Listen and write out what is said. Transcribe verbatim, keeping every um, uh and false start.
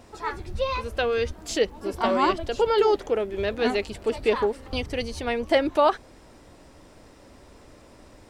Zostały trzy, zostały Aha. jeszcze. Pomalutku robimy, bez jakichś pośpiechów. Niektóre dzieci mają tempo.